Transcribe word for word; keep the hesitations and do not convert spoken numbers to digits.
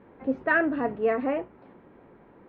पाकिस्तान भाग गया है